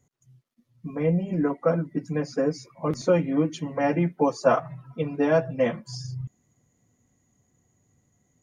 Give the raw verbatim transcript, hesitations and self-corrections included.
Many local businesses also use Mariposa in their names.